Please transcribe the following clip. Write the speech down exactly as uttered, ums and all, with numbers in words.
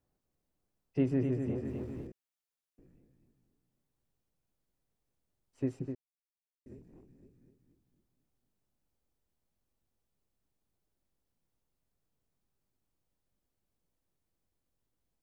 Sí, sí, sí, sí, sí. Sí, sí, sí.